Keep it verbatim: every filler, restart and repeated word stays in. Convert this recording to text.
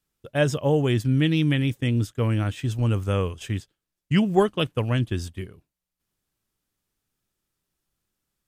as always, many, many things going on. She's one of those. She's, you work like the rent is due.